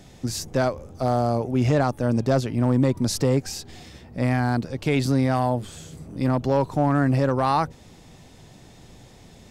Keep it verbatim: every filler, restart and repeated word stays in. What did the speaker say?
that uh, we hit out there in the desert. You know, we make mistakes, and occasionally I'll, you know, blow a corner and hit a rock.